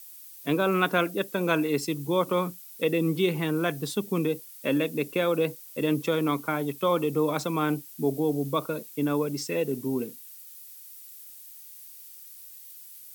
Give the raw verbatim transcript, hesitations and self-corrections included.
e ngal natal ƴettangal e sit goto eɗen jiya hen ladde sukkunde e leɗɗe kewɗe eɗen coyno kaaje towɗe dow asaman mo goobu baka ina waɗi seeɗa duule